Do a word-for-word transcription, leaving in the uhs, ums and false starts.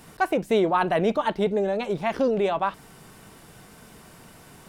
ก็สิบสี่วันแต่นี่ก็อาทิตย์นึงแล้วไงอีกแค่ครึ่งเดียวปะ